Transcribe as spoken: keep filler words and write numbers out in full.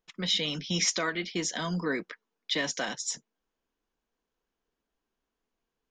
machine, he started his own group, Just Us.